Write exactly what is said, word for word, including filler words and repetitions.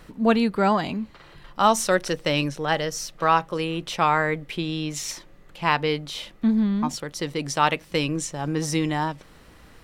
What are you growing? All sorts of things, lettuce, broccoli, chard, peas, cabbage, mm-hmm. all sorts of exotic things, uh, mizuna.